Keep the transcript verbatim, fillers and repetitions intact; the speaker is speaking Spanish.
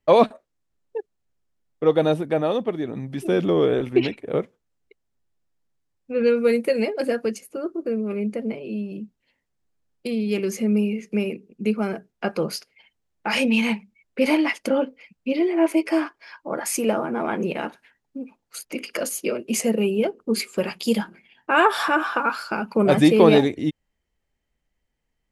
Oh, pero ganas- ganaron o perdieron. ¿Viste lo del remake? A ver. Lo vi por internet, o sea, fue chistoso porque lo vi por internet y, y el U C me, me dijo a, a todos, ay, miren, miren al troll, miren a la beca, ahora sí la van a banear. Justificación. Y se reía como si fuera Kira. Ah, ja, ja, ja, con Así H con y el.